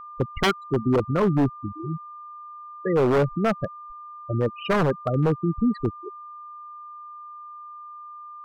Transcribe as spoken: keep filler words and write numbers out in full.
The Turks will be of no use to you. They are worth nothing, and they've shown it by making peace with you.